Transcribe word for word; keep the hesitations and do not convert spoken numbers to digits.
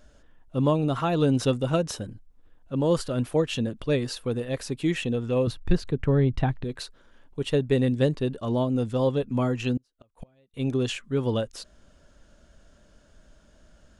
among the highlands of the Hudson, a most unfortunate place for the execution of those piscatory tactics which had been invented along the velvet margins of quiet English rivulets.